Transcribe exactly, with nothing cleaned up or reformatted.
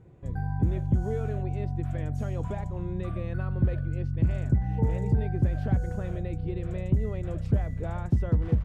And if you real, then we instant fam. Turn your back on the nigga and I'ma make you instant ham. And these niggas ain't trapping, claiming they get it, man. You ain't no trap guy, serving it.